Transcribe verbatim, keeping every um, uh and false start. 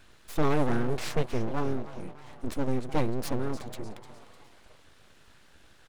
fly around shrieking wildly until they've gained some altitude.